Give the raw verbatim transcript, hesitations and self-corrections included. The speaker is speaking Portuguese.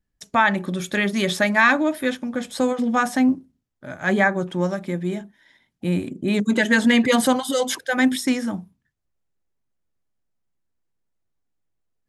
pânico dos três dias sem água fez com que as pessoas levassem a a água toda que havia e, e muitas vezes nem pensam nos outros que também precisam.